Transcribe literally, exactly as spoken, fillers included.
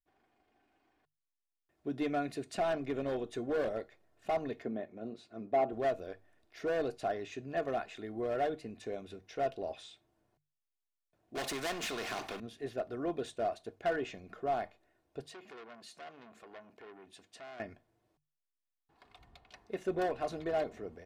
With the amount of time given over to work, family commitments and bad weather, trailer tyres should never actually wear out in terms of tread loss. What eventually happens is that the rubber starts to perish and crack, particularly when standing for long periods of time. If the boat hasn't been out for a bit,